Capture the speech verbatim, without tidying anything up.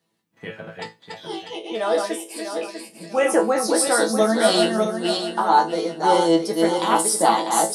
You know, it's just, you know, it's just, once, once you start learning uh, the, the different aspects